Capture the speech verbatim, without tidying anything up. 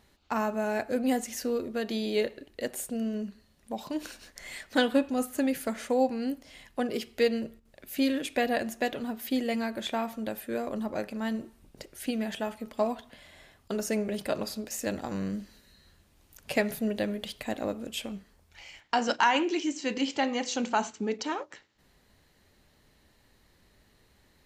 Aber irgendwie hat sich so über die letzten Wochen mein Rhythmus ziemlich verschoben und ich bin viel später ins Bett und habe viel länger geschlafen dafür und habe allgemein viel mehr Schlaf gebraucht. Und deswegen bin ich gerade noch so ein bisschen am Kämpfen mit der Müdigkeit, aber wird schon. Also eigentlich ist für dich dann jetzt schon fast Mittag?